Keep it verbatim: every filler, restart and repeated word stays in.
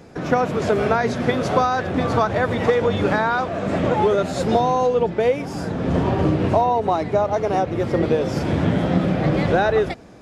Truss with some nice pin spots, pin spot every table you have with a small little base. Oh my God, I'm gonna have to get some of this. That is